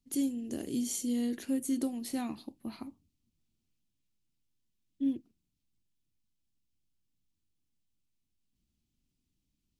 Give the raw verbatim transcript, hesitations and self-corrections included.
近的一些科技动向，好不好？嗯。